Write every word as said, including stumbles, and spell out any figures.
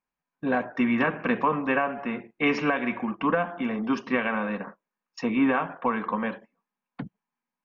La actividad preponderante es la agricultura y la industria ganadera, seguida por el comercio.